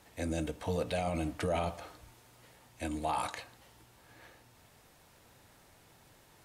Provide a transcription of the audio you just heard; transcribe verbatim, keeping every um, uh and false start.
and then to pull it down and drop and lock.